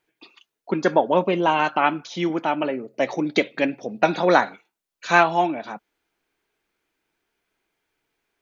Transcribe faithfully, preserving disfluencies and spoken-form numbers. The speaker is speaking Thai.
คุณจะบอกว่าเวลาตามคิวตามอะไรอยู่ แต่คุณเก็บเงินผมตั้งเท่าไร ค่าห้องอะครับ